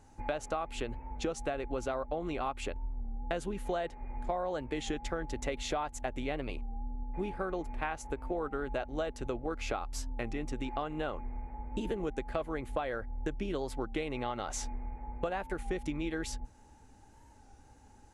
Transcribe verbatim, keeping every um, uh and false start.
best option, just that it was our only option. As we fled, Carl and Bisha turned to take shots at the enemy. We hurtled past the corridor that led to the workshops and into the unknown. Even with the covering fire, the beetles were gaining on us. But after fifty meters,